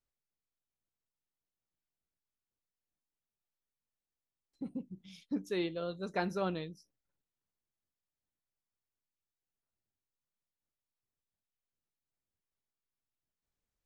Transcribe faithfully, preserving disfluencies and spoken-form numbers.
Sí, los descansones.